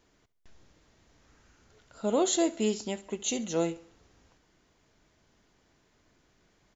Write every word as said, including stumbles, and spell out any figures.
хорошая песня включи джой